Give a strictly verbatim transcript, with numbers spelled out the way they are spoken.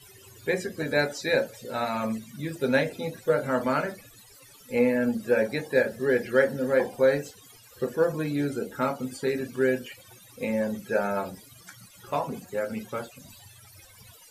basically that's it. Um, use the nineteenth fret harmonic and uh, get that bridge right in the right place. Preferably use a compensated bridge, and um, call me if you have any questions.